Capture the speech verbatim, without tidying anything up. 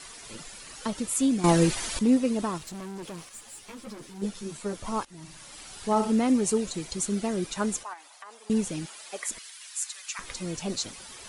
I could see Mary moving about among the guests, evidently looking for a partner, while the men resorted to some very transparent and amusing expedients to attract her attention.